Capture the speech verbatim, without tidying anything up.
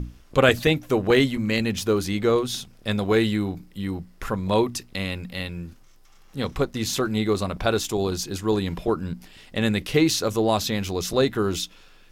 But I think the way you manage those egos and the way you you promote and and you know put these certain egos on a pedestal is is really important. And in the case of the Los Angeles Lakers,